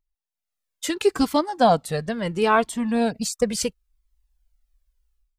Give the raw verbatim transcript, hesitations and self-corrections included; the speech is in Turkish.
Çünkü kafanı dağıtıyor, değil mi? Diğer türlü işte bir şey